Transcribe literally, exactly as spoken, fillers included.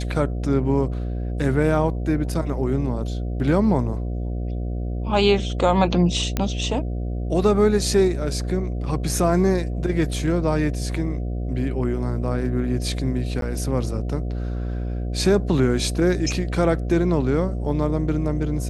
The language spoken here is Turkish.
çıkarttığı bu A Way Out diye bir tane oyun var. Biliyor musun onu? Hayır, görmedim hiç. Nasıl bir şey? O da böyle şey aşkım, hapishanede geçiyor. Daha yetişkin bir oyun. Hani daha iyi bir yetişkin bir hikayesi var zaten. Şey yapılıyor işte, iki karakterin oluyor. Onlardan birinden birini